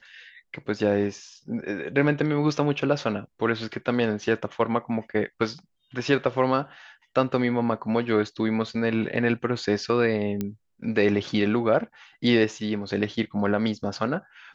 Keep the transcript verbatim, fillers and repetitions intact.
que pues ya es, eh, realmente a mí me gusta mucho la zona, por eso es que también en cierta forma como que, pues de cierta forma, tanto mi mamá como yo estuvimos en el, en el proceso de, de elegir el lugar y decidimos elegir como la misma zona,